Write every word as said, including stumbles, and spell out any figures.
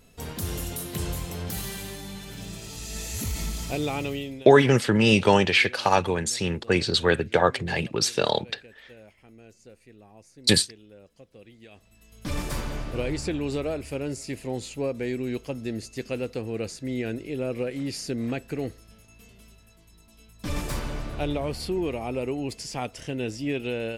العناوين. Or even for me, going to Chicago and seeing places where The Dark Knight was filmed. Just رئيس الوزراء الفرنسي فرانسوا بايرو يقدم استقالته رسميا إلى الرئيس ماكرون. العثور على رؤوس تسعة خنازير